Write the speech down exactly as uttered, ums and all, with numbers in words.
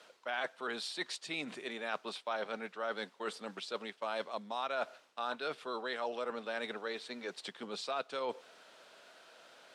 back for his sixteenth Indianapolis five hundred, driving course number seventy-five, Amada Honda for Rahal Letterman Lanigan Racing. It's Takuma Sato.